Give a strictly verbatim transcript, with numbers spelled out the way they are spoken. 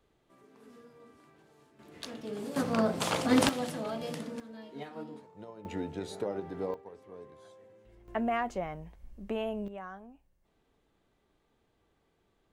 No injury, just started to develop arthritis. Imagine being young